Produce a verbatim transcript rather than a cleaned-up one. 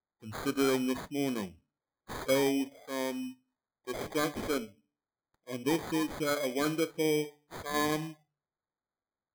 considering this morning, saved from destruction. And this is uh, a wonderful psalm